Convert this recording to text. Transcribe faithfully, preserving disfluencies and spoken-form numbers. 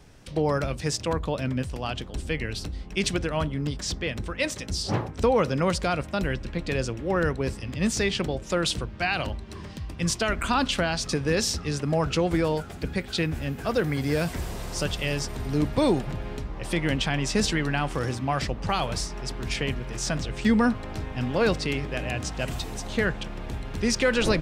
board of historical and mythological figures, each with their own unique spin. For instance, Thor, the Norse god of thunder, is depicted as a warrior with an insatiable thirst for battle. In stark contrast to this is the more jovial depiction in other media, such as Lu Bu, a figure in Chinese history renowned for his martial prowess, is portrayed with a sense of humor and loyalty that adds depth to his character. These characters like